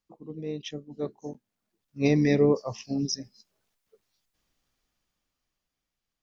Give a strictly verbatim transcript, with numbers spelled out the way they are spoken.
amakuru menshi avuga ko Mwemero afunze